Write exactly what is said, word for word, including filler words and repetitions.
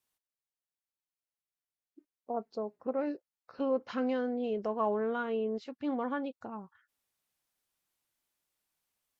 맞아. 그럴, 그, 당연히 너가 온라인 쇼핑몰 하니까